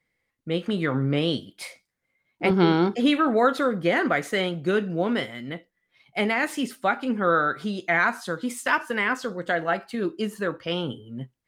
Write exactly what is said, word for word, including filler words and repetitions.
Make me your mate." And Mhm. he he rewards her again by saying, "Good woman." And as he's fucking her, he asks her he stops and asks her, which I like too, "Is there pain?"